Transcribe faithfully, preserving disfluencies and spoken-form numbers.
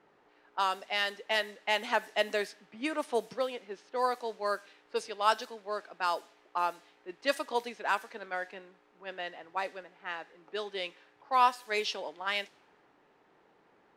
Um, and, and, and, have, and there's beautiful, brilliant historical work, sociological work about um, the difficulties that African American women and white women have in building cross-racial alliances.